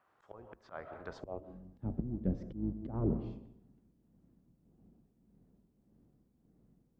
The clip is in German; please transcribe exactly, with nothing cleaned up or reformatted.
Freund bezeichnen, das war tabu, das ging gar nicht.